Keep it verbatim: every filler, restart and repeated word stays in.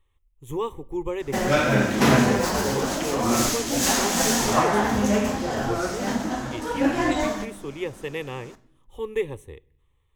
যোৱা শুকুৰবাৰে দেখা চলি আছে নে নাই সন্দেহ আছে।